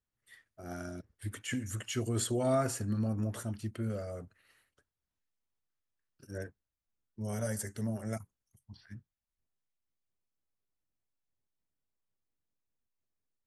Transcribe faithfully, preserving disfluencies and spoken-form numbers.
Euh, vu que tu, vu que tu reçois, c'est le moment de montrer un petit peu. euh, la- voilà, exactement. Là.